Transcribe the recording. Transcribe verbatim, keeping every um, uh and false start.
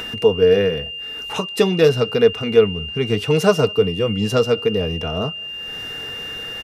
법에 확정된 사건의 판결문, 그렇게 형사사건이죠. 민사사건이 아니라